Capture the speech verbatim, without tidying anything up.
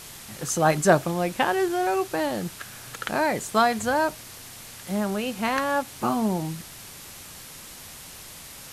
It slides up. I'm like, how does it open? Alright, slides up. And we have, boom,